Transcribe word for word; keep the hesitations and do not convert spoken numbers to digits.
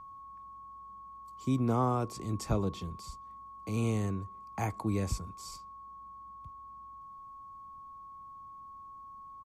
He nods intelligence and acquiescence.